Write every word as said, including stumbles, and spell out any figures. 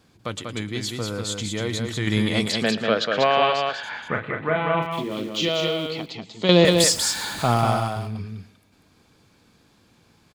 budget, budget movies, movies for, for studios, including X-Men First Class, Wreck-It Ralph, G I. Joe, Captain Phillips, um,